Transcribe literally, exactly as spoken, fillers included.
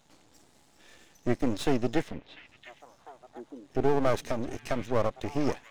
you can see the difference. It almost comes, it comes right up to here.